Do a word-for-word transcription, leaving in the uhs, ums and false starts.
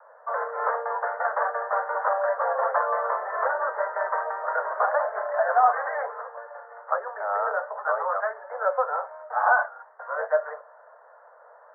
Ayun, hindi na to. Hindi na to na. Aha.